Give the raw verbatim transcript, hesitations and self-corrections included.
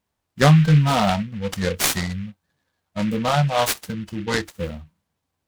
Younger man what he had seen, and the man asked him to wait there.